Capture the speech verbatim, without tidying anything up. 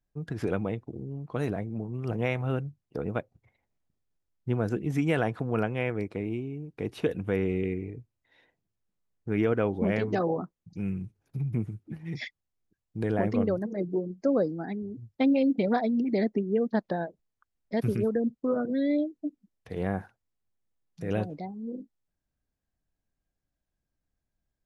thực sự là mấy cũng có thể là anh muốn lắng nghe em hơn kiểu như vậy, nhưng mà dĩ, dĩ nhiên là anh không muốn lắng nghe về cái cái chuyện về người yêu đầu của Mối tình em. đầu à? Ừ. Nên là Mối em tình còn đầu năm mười bốn tuổi mà anh anh anh thế mà anh nghĩ đấy là tình yêu thật à? Đấy là tình yêu đơn phương ấy. thế à, thế là Phải đấy.